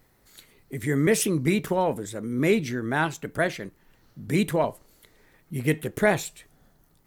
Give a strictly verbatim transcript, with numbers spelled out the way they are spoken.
If you're missing B twelve as a major mass depression, B twelve, you get depressed,